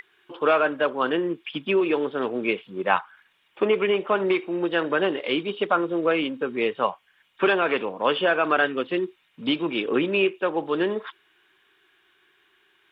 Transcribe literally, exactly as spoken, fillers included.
돌아간다고 하는 비디오 영상을 공개했습니다. 토니 블링컨 미 국무장관은 에이비씨 방송과의 인터뷰에서 불행하게도 러시아가 말한 것은 미국이 의미 있다고 보는